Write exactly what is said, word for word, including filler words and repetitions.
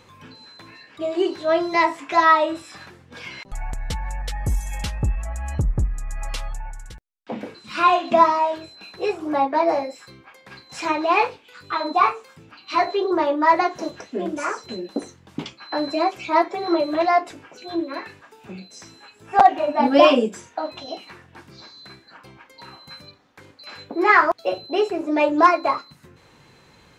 Please join us, guys. Hi guys, this is my mother's channel. I'm just helping my mother to clean up. I'm just helping my mother to clean up. So there's a Wait. Okay. Now this is my mother.